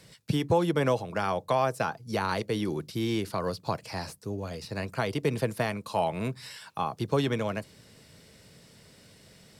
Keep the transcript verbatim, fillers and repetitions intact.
People You May Know ของเราก็จะย้ายไปอยู่ที่ Pharos Podcast ด้วยฉะนั้นใครที่เป็นแฟนๆของเอ่อ People You May Know นะ